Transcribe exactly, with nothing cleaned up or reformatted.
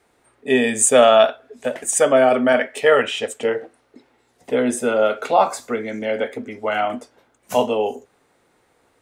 is uh, the semi-automatic carriage shifter. There's a clock spring in there that can be wound, although